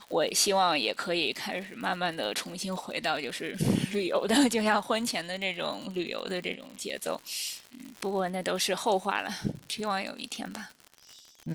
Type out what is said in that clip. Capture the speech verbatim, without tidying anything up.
我希望也可以开始慢慢的重新回到就是旅游的，就像婚前的那种旅游的这种节奏。嗯，不过那都是后话了，希望有一天吧。嗯，